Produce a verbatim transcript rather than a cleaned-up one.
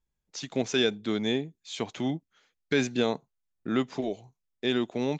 Petit conseil à te donner, surtout, pèse bien le pour et le contre